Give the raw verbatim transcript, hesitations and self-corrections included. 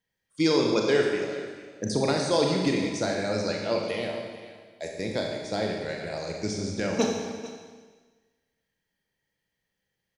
feeling what they're feeling. And so when I saw you getting excited, I was like, oh, damn, I think I'm excited right now. Like, this is dope.